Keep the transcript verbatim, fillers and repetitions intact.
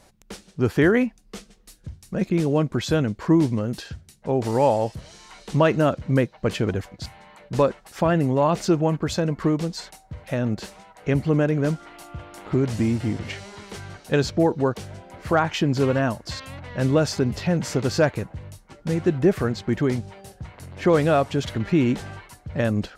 The theory? Making a one percent improvement overall might not make much of a difference. But finding lots of one percent improvements and implementing them could be huge. In a sport where fractions of an ounce and less than tenths of a second made the difference between showing up just to compete and